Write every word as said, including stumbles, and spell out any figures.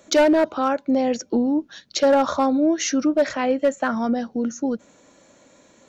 جانا پارتنرز او چرا خاموش شروع به خرید سهام هول فود